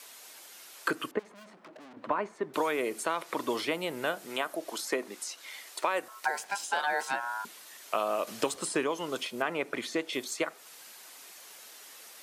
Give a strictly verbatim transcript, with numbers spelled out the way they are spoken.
като те снесат около двайсет броя яйца в продължение на няколко седмици. Това е доста сериозно, а, доста сериозно начинание, при все, че всяко